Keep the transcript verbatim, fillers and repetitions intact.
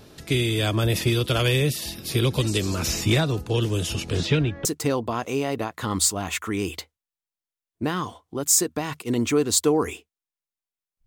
que ha amanecido otra vez cielo con demasiado polvo en suspensión. Y Visit tailbot A I dot com slash create. Now, let's sit back and enjoy the story.